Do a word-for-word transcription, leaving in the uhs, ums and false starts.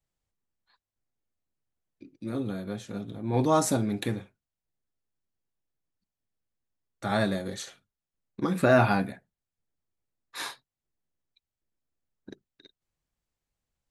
يلا يا باشا، يلا الموضوع اسهل من كده. تعالى يا باشا، معاك في اي حاجة.